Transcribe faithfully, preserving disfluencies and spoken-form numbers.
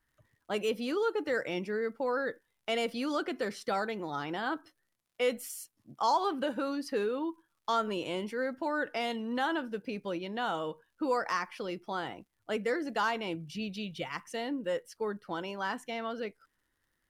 Like, if you look at their injury report, and if you look at their starting lineup, it's all of the who's who on the injury report, and none of the people you know who are actually playing. Like, there's a guy named Gigi Jackson that scored twenty last game. I was like,